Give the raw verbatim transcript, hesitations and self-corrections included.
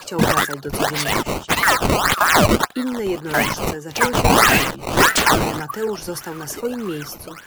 Chciał wracać do codzienności. Inne jednorożce zaczęły się rozchodzić, ale Mateusz został na swoim miejscu.